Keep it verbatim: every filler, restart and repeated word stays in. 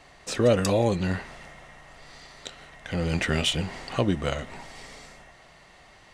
thread it all in there. Kind of interesting. I'll be back.